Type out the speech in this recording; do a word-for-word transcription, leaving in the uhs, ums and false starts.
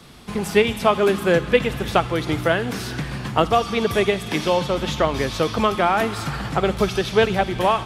You can see Toggle is the biggest of Sackboy's new friends. And as well as being the biggest, he's also the strongest. So come on, guys. I'm going to push this really heavy block.